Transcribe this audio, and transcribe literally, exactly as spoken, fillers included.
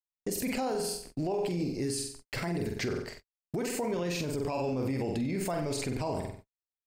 It's because Loki is kind of a jerk. Which formulation of the problem of evil do you find most compelling?